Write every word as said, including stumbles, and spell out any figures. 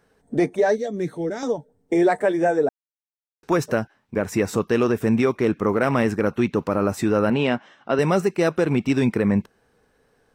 de que haya mejorado en la calidad de la respuesta. García Sotelo defendió que el programa es gratuito para la ciudadanía, además de que ha permitido incrementar